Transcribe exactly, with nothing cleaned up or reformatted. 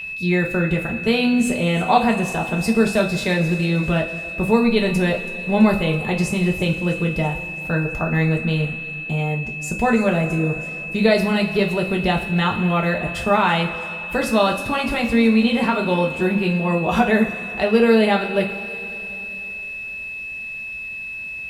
gear for different things and all kinds of stuff. I'm super stoked to share this with you, but before we get into it, one more thing. I just need to thank Liquid Death for partnering with me and supporting what I do. If you guys want to give Liquid Death mountain water a try, first of all, it's twenty twenty-three. We need to have a goal of drinking more water. I literally haven't like